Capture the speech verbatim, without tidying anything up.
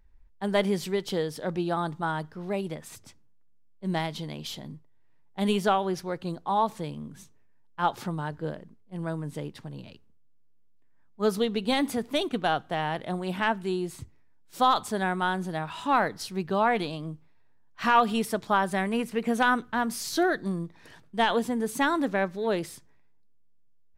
and that his riches are beyond my greatest imagination. And he's always working all things out for my good in Romans eight twenty-eight. Well, as we begin to think about that and we have these thoughts in our minds and our hearts regarding how he supplies our needs, because I'm, I'm certain that within the sound of our voice,